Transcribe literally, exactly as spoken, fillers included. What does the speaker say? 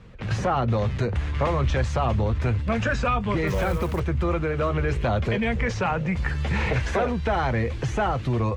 Sadot, però non c'è Sabot. Non c'è Sabot. Che è il santo protettore delle donne d'estate. E neanche Sadik. Salutare, saturo,